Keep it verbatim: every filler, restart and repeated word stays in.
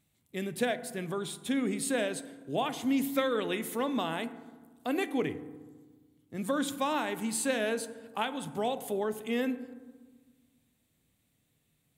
In the text, in verse two, he says, wash me thoroughly from my iniquity. In verse five, he says, I was brought forth in